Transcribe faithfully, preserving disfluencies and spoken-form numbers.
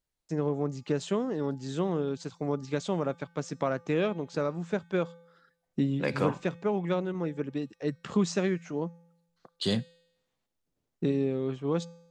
une revendication et en disant euh, cette revendication, on va la faire passer par la terreur, donc ça va vous faire peur. Et ils veulent faire peur au gouvernement, ils veulent être pris au sérieux, tu vois. Ok. Et euh, je vois.